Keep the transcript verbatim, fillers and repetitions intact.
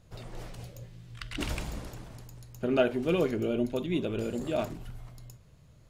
Per andare più veloce, per avere un po' di vita, per avere un po' di armor.